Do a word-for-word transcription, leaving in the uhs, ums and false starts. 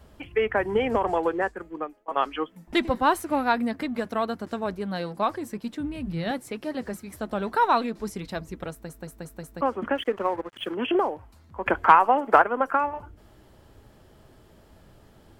sveika, nei normalu, net ir būnant mano amžiaus. Tai papasakok, Agne, kaipgi atrodo ta tavo diena ilgokai, sakyčiau, miegi, atsikeli, kas vyksta toliau. Ką valgai pusryčiams įprastai, stai, stai, stai, stai? Tos, kažkaip tai valgo pusryčiam, nežinau. Kokią kavą, dar vieną kavą.